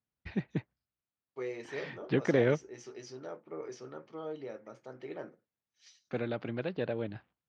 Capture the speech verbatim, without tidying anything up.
Puede ser, ¿no? Yo O sea, creo, es, es, es una, pro- es una probabilidad bastante grande. pero la primera ya era buena.